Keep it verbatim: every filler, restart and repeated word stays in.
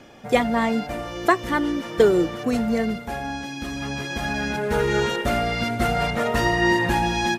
Gia Lai phát thanh từ Quy Nhơn.